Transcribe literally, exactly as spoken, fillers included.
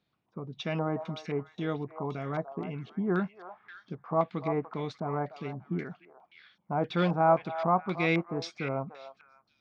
So the generate from state zero would go directly in here. The propagate goes directly in here. Now it turns out the propagate is the